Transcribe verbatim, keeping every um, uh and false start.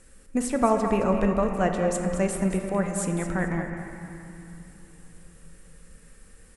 Mister Balderby opened both ledgers and placed them before his senior partner.